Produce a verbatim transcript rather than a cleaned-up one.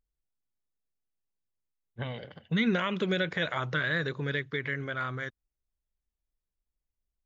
हम्म नहीं, नाम तो मेरा खैर आता है, देखो मेरा एक पेटेंट में नाम है।